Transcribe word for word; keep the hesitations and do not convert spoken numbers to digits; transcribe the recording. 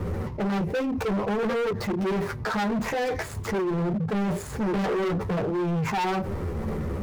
And I think in order to give context to this network that we have,